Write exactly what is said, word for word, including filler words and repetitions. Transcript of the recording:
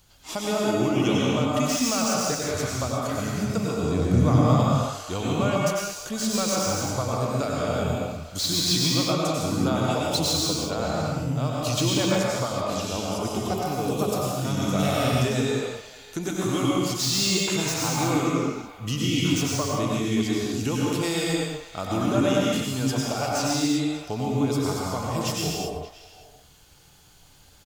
하면 올 연말 크리스마스 때 가석방 가능했던 거거든요. 그리고 아마 연말 크리스마스 가석방을 했다면 무슨 지금과 같은 논란이 없었을 겁니다. 어? 기존의 가석방 기준하고 거의 똑같은 거 똑같으니까 이제 근데 그걸 굳이 한 사 개월 미리 가석방 내기 위해서 이렇게 아, 논란을 일으키면서까지 법무부에서 가석방을 해주고